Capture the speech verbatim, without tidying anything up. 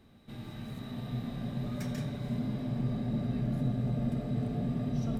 Щоб